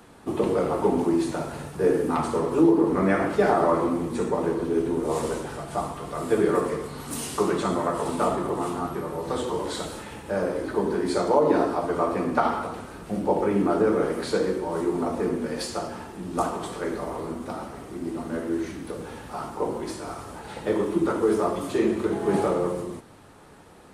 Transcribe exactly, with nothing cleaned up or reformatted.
tutto per la conquista del nastro azzurro. Non era chiaro all'inizio quale delle due avrebbe fatto, tant'è vero che, come ci hanno raccontato i comandanti la volta scorsa, eh, il conte di Savoia aveva tentato un po' prima del Rex e poi una tempesta l'ha costretto a rallentare, quindi non è riuscito a conquistarla. Ecco, tutta questa vicenda, questa